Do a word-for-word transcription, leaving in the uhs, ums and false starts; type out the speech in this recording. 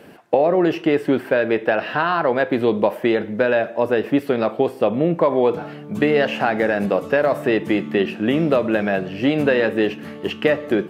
Arról is készült felvétel, három epizódba fért bele, az egy viszonylag hosszabb munka volt, bé es há gerenda, teraszépítés, lindablemez, zsindejezés és kettő